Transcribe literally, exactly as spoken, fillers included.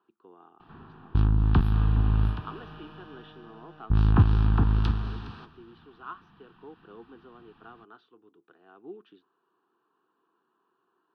Amnesty International, táto legislatívy sú zástierkou pre obmedzovanie práva na slobodu prejavu, či